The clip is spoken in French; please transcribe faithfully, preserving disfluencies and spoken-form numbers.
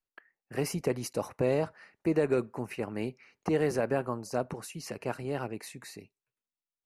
Récitaliste hors pair, pédagogue confirmée, Teresa Berganza poursuit sa carrière avec succès.